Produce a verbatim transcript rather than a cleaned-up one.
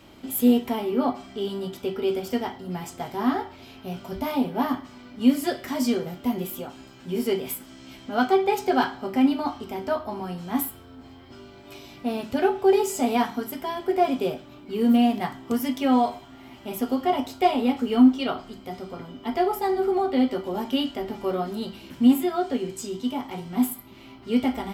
正解を言いに来てくれた人がいましたが、えー、答えは柚子果汁だったんですよ。柚子です。まあ、分かった人は他にもいたと思います。えー、トロッコ列車や保津川下りで有名な保津峡、えー、そこから北へ約よんキロ行ったところに、愛宕山のふもとへと小分け行ったところに水尾という地域があります。豊かな